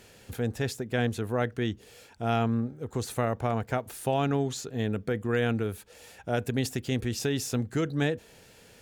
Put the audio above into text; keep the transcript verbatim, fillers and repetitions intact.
Fantastic games of rugby. Um, of course, the Farah Palmer Cup finals and a big round of uh, domestic N P Cs. Some good match.